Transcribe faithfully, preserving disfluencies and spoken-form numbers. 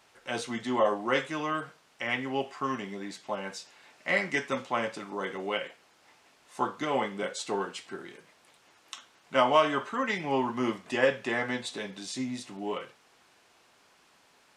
as we do our regular annual pruning of these plants and get them planted right away, forgoing that storage period. Now, while your pruning will remove dead, damaged, and diseased wood,